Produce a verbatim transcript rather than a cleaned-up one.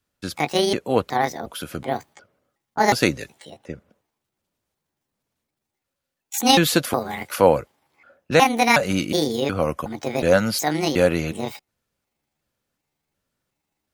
Partiet åtalas också för brott. Och sidor. Snuset får vara kvar. Länderna i E U har kommit överens om nya regler